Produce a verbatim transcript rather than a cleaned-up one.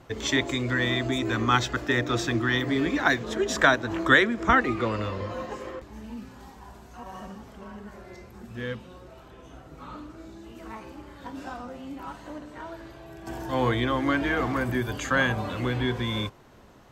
The chicken gravy, the mashed potatoes and gravy. We got, we just got the gravy party going on. Yep. Oh, you know what I'm gonna do? I'm gonna do the trend. I'm gonna do the